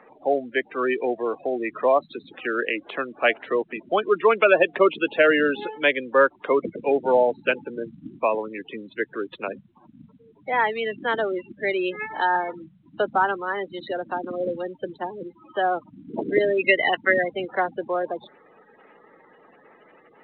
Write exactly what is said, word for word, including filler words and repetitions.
home victory over Holy Cross to secure a Turnpike Trophy point. We're joined by the head coach of the Terriers, Megan Burke. Coach, overall sentiment following your team's victory tonight? Yeah, I mean, it's not always pretty, um, but bottom line is you just got to find a way to win sometimes. So really good effort, I think, across the board. Like